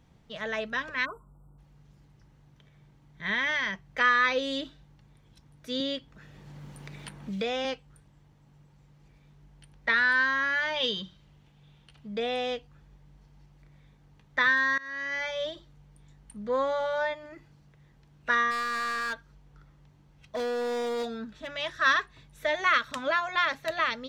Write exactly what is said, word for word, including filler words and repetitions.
มีอะไรบ้างนะอ่าไก่จิกเด็กตายเด็กตายบนปากโอ่งใช่ไหมคะสระของเราล่ะสระมี